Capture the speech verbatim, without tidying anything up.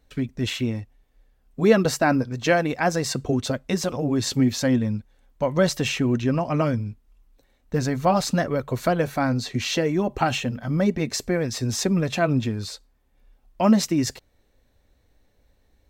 week this year. We understand that the journey as a supporter isn't always smooth sailing, but rest assured you're not alone. There's a vast network of fellow fans who share your passion and may be experiencing similar challenges. Honesty is key.